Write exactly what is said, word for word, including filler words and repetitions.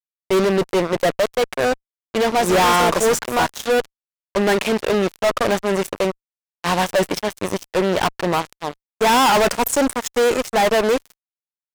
Szene mit dem mit der Bettdecke, die nochmal so ja, groß gemacht wird. Und man kennt irgendwie Flocke und dass man sich so denkt, ja, was weiß ich, was die sich irgendwie abgemacht haben. Ja, aber trotzdem verstehe ich leider nicht,